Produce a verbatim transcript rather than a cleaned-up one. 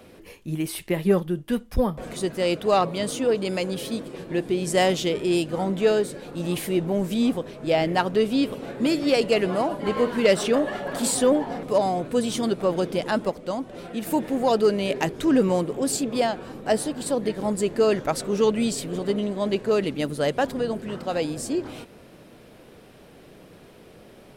Il est supérieur de deux points. Ce territoire, bien sûr, il est magnifique. Le paysage est grandiose. Il y fait bon vivre. Il y a un art de vivre. Mais il y a également des populations qui sont en position de pauvreté importante. Il faut pouvoir donner à tout le monde, aussi bien à ceux qui sortent des grandes écoles, parce qu'aujourd'hui, si vous sortez d'une grande école, eh bien, vous n'aurez pas trouvé non plus de travail ici.